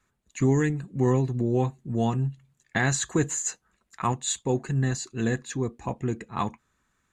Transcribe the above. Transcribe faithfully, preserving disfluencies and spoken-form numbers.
During World War One, Asquith's outspokenness led to a public outcry.